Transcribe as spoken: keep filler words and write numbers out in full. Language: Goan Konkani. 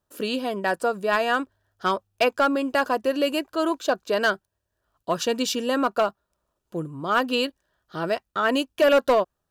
फ्री हॅंडाचो व्यायाम हांव एका मिनटाखातीर लेगीत करूंक शकचें ना अशें दिशिल्लें म्हाका, पूण मागीर हांवें आनीक केलो तो.